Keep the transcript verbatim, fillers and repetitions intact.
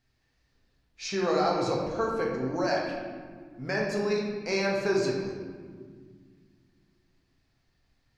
She wrote, I was a perfect wreck, mentally and physically.